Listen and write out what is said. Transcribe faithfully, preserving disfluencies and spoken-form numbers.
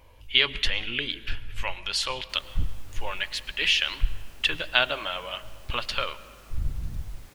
he obtained leave from the Sultan for an expedition to the Adamawa Plateau.